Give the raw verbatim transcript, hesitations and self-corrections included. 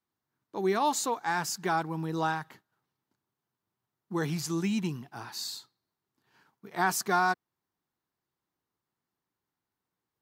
But we also ask God when we lack where He's leading us. We ask God